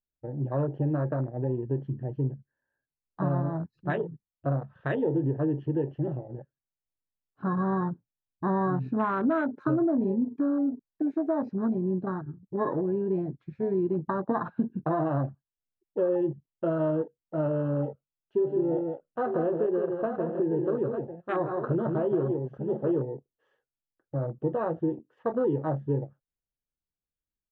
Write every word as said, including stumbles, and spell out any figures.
呃聊天呐、干嘛的也都挺开心的。呃，啊，还呃还有的女孩子提的挺好的。啊，啊，嗯，是吧？那他们的年龄都都是在什么年龄段呢？我我有点只是有点八卦。啊啊，呃呃呃，就是二十来岁的、三十来岁的都有，啊，可能还有，可能还有，呃，不大是差不多有二十岁吧。